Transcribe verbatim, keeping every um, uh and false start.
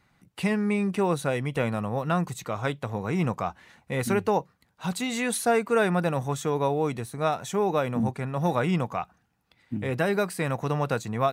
県民共済みたいなのを何口か入った方がいいのか、えー、それとはちじゅっさいくらいまでの保障が多いですが生涯の保険の方がいいのか、うんえー、大学生の子どもたちには